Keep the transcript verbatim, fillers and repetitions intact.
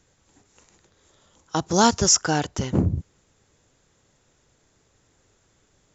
оплата с карты